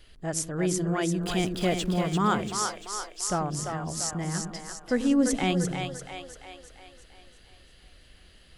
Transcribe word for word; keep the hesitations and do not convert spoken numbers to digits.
That's the reason why you can't catch more mice, Solomon Owl snapped, for he was angry.